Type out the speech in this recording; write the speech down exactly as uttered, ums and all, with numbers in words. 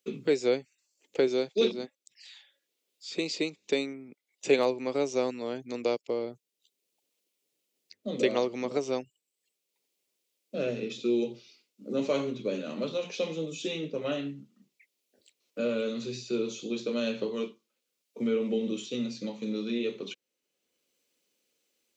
Pois é, pois é, pois é. Sim, sim, tem, tem alguma razão, não é? Não dá para. Não Tem dá. alguma razão. É, isto não faz muito bem, não. Mas nós gostamos um docinho também. Uh, não sei se, se o Luís também é a favor de comer um bom docinho assim ao fim do dia para